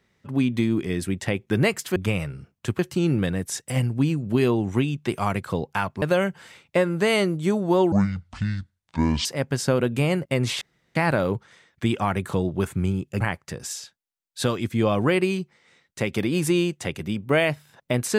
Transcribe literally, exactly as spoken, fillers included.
What we do is we take the next again to fifteen minutes and we will read the article out together, and then you will repeat this episode again and shadow the article with me in practice. So if you are ready, take it easy, take a deep breath, and sit